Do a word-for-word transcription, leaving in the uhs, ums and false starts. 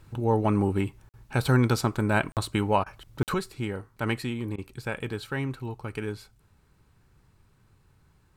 War One movie has turned into something that must be watched. The twist here that makes it unique is that it is framed to look like it is